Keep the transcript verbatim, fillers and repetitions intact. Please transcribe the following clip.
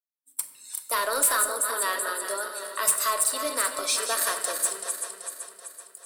در آن زمان هنرمندان از ترکیب نقاشی و خطاطی